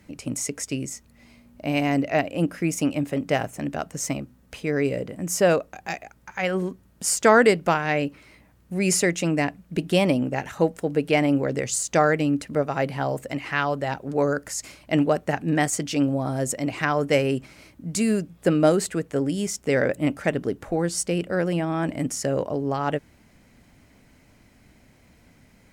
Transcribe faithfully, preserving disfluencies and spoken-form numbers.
eighteen sixties, and uh, increasing infant death in about the same period. And so I, I started by researching that beginning, that hopeful beginning where they're starting to provide health and how that works and what that messaging was and how they do the most with the least. They're an incredibly poor state early on, and so a lot of